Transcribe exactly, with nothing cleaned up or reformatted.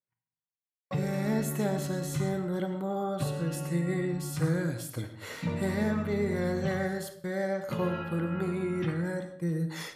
Estás haciendo hermoso este desastre. Envía el espejo por mirarte.